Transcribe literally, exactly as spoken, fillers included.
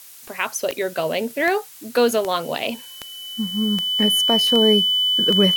perhaps what you're going through goes a long way. Mm-hmm. Especially with